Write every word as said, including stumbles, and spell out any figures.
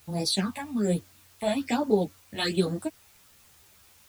ngày sáu tháng mười với cáo buộc lợi dụng các